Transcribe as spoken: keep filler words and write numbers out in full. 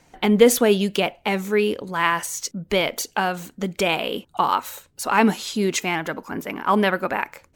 And this way you get every last bit of the day off. So I'm a huge fan of double cleansing. I'll never go back.